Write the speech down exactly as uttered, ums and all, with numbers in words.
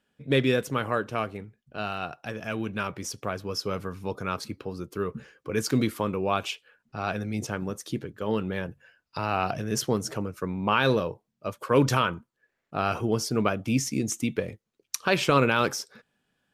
maybe that's my heart talking. Uh, I, I would not be surprised whatsoever if Volkanovski pulls it through, but it's going to be fun to watch. Uh, in the meantime, let's keep it going, man. Uh, and this one's coming from Milo of Croton, uh, who wants to know about D C and Stipe. Hi, Sean and Alex.